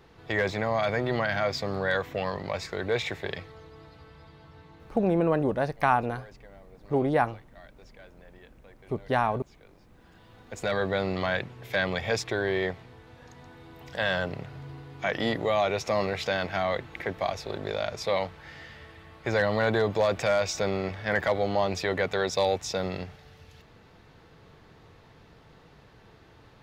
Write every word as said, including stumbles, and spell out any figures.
He goes, you know what, I think you might have some rare form of muscular dystrophy. พรุ่งนี้มันวันหยุดราชการนะรู้หรือยังหยุดยาวด้วย It's never been my family history and I eat well. I just don't understand how it could possibly be that. So he's like, I'm going to do a blood test and in a couple months you'll get the results and